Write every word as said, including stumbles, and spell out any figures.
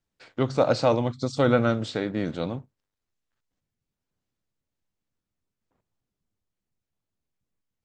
Yoksa aşağılamak için söylenen bir şey değil canım.